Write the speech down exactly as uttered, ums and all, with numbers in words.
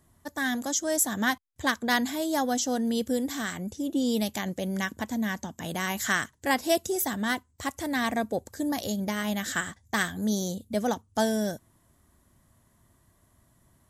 ก็ตามก็ช่วยสามารถผลักดันให้เยาวชนมีพื้นฐานที่ดีในการเป็นนักพัฒนาต่อไปได้ค่ะประเทศที่สามารถพัฒนาระบบขึ้นมาเองได้นะคะต่างมี developer